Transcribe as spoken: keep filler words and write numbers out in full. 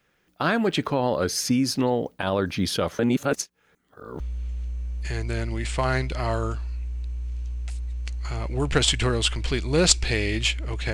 I'm what you call a seasonal allergy sufferer. And then we find our uh, WordPress tutorials complete list page. Okay.